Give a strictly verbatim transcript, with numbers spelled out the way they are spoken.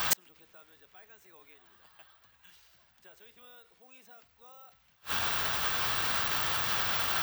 했으면 좋겠다 하면 이제 빨간색 어게인입니다. 자, 저희 팀은 홍의삭과